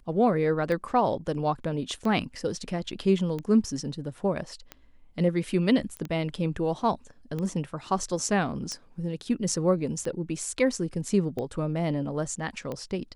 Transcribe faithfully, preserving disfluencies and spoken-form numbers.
A warrior rather crawled than walked on each flank so as to catch occasional glimpses into the forest, and every few minutes the band came to a halt and listened for hostile sounds with an acuteness of organs that would be scarcely conceivable to a man in a less natural state.